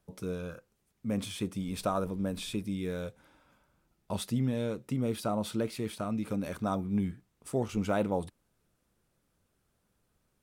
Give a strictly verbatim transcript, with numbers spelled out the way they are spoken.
wat uh, Manchester City in staat heeft, wat Manchester City uh, als team, uh, team heeft staan, als selectie heeft staan. Die kan echt namelijk nu, vorig seizoen zeiden we al,